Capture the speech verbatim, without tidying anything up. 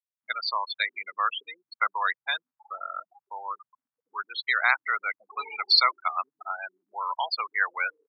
Kennesaw State University. It's February tenth. Uh, for, we're just here after the conclusion of SoCon, and we're also here with